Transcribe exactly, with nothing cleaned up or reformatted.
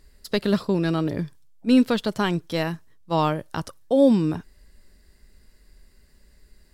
spekulationerna nu. Min första tanke var att om